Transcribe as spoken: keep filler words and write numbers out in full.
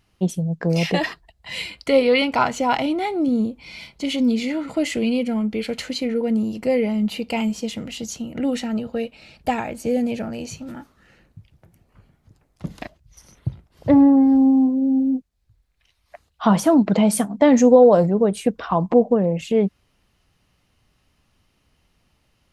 类型的歌，对吧？对，有点搞笑。哎，那你就是你是会属于那种，比如说出去，如果你一个人去干一些什么事情，路上你会戴耳机的那种类型吗？嗯，好像不太像。但如果我如果去跑步或者是